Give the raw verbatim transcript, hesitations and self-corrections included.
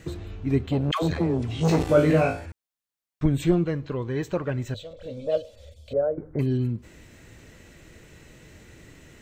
y de quien no se dice cuál era su función dentro de esta organización criminal que hay en